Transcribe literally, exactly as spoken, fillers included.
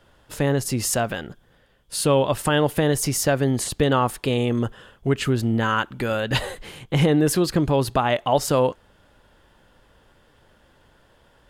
Fantasy seven. So a Final Fantasy seven spin-off game, which was not good. And this was composed by also